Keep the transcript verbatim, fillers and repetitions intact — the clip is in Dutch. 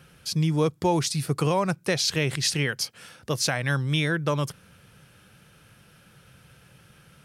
nieuwe positieve coronatests registreert. Dat zijn er meer dan het